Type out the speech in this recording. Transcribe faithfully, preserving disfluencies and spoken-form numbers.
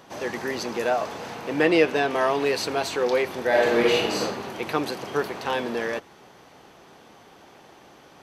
their degrees and get out. And many of them are only a semester away from graduation, so it comes at the perfect time in their